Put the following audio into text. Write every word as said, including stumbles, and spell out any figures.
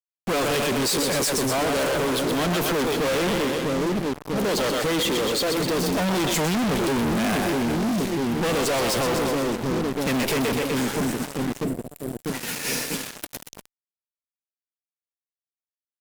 Well, thank you, Missus Escobar. That was wonderfully played. What was Arpeggios? I could just only dream of doing that. What was always hopeful in the kingdom.